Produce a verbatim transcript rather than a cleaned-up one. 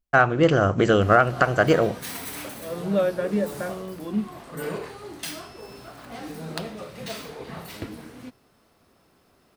Ta mới biết là bây giờ nó đang tăng giá điện không ạ? Ờ, đúng rồi, giá điện tăng bốn.